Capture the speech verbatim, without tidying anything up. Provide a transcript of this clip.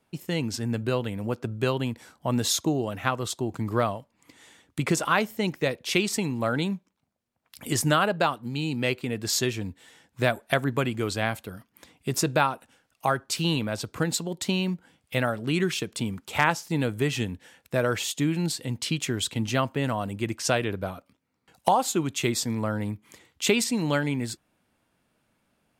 things in the building and what the building on the school and how the school can grow. Because I think that chasing learning is not about me making a decision that everybody goes after. It's about our team as a principal team and our leadership team casting a vision that our students and teachers can jump in on and get excited about. Also with chasing learning, chasing learning is